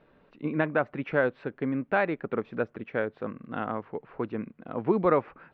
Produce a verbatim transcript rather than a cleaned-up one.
иногда встречаются комментарии, которые всегда встречаются в ходе выборов,